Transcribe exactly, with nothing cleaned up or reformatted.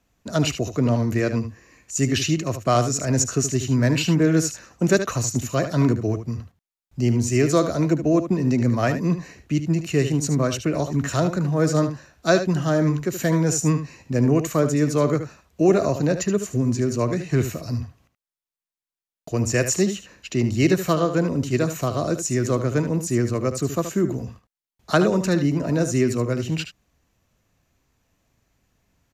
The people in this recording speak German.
in Anspruch genommen werden. Sie geschieht auf Basis eines christlichen Menschenbildes und wird kostenfrei angeboten. Neben Seelsorgeangeboten in den Gemeinden bieten die Kirchen zum Beispiel auch in Krankenhäusern, Altenheimen, Gefängnissen, in der Notfallseelsorge oder auch in der Telefonseelsorge Hilfe an. Grundsätzlich stehen jede Pfarrerin und jeder Pfarrer als Seelsorgerin und Seelsorger zur Verfügung. Alle unterliegen einer seelsorgerlichen